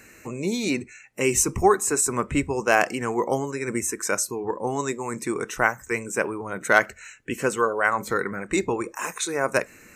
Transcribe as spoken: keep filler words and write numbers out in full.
need a support system of people that, you know, we're only going to be successful. We're only going to attract things that we want to attract because we're around a certain amount of people. We actually have that